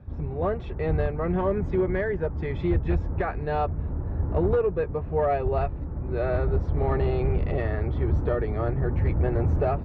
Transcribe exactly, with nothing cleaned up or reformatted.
some lunch and then run home and see what Mary's up to. She had just gotten up a little bit before I left uh, this morning, and she was starting on her treatment and stuff.